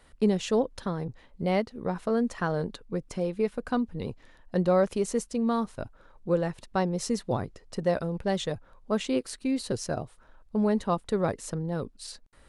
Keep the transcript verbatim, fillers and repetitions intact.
In a short time, Ned, Raffle and Talent, with Tavia for company, and Dorothy assisting Martha, were left by Missus White to their own pleasure, while she excused herself and went off to write some notes.